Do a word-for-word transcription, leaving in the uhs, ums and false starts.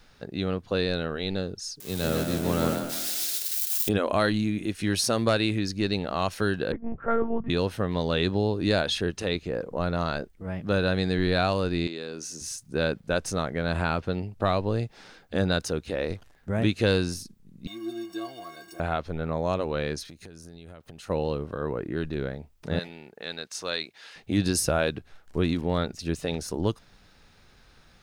You want to play in arenas, you know, yeah, do you want to, you know, are you, if you're somebody who's getting offered an incredible deal from a label, yeah, sure, take it. Why not? Right. But I mean, the reality is, is that that's not going to happen probably. And that's okay. Right. Because you really don't want it to happen in a lot of ways, because then you have control over what you're doing. Right. And, and it's like, you decide what you want your things to look like.